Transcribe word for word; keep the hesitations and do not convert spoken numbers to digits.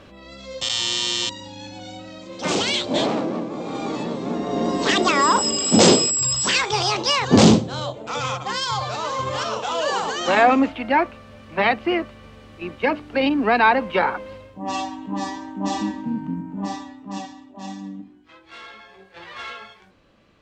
Well, Mister Duck, that's it. We've just plain run out of jobs.